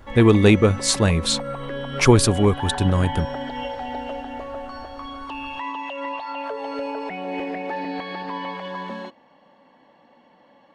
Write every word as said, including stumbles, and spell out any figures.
They were labor slaves. Choice of work was denied them.